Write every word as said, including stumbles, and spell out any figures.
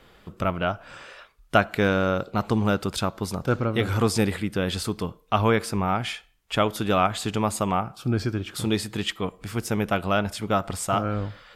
pravda, tak na tomhle je to třeba poznat. To je pravda. Jak hrozně rychlý to je, že jsou to ahoj, jak se máš, čau, co děláš, jsi doma sama, sundej si tričko, sundej si tričko, vyfoť se mi takhle, nechci mi ukázat prsa. No,